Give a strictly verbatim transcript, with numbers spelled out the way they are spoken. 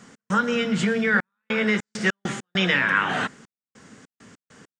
Honey in junior high and is still funny now.